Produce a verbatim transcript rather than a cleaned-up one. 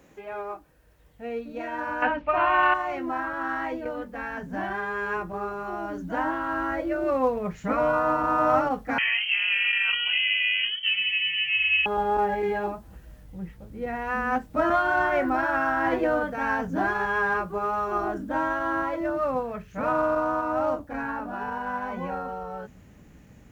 Я споймаю да забоздаю шелка. Я споймаю да забоздаю шелка.